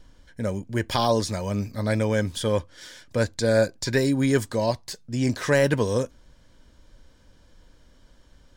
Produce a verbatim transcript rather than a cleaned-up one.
you know, we're pals now, and, and I know him. So, but uh, today we have got the incredible